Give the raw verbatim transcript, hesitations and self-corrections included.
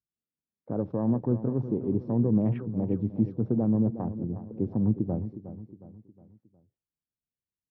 Cara, vou falar uma coisa pra você. Eles são domésticos, mas é difícil você dar nome a pato, viu? Porque eles são muito iguais.